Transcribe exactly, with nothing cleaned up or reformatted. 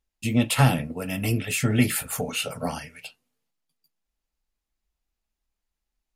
a town when an English relief force arrived.